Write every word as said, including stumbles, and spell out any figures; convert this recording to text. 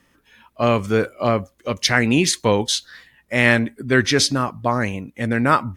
of the of of Chinese folks, and they're just not buying, and they're not